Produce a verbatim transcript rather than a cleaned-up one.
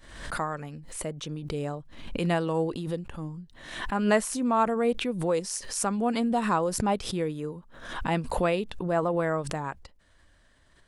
"Carling," said Jimmie Dale, in a low, even tone, "unless you moderate your voice, someone in the house might hear you. I am quite well aware of that."